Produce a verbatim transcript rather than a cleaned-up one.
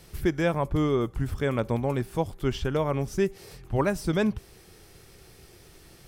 fait d'air un peu plus frais en attendant les fortes chaleurs annoncées pour la semaine.